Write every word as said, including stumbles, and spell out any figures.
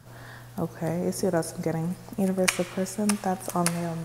Okay, you see what else I'm getting? Universal person, that's on the um,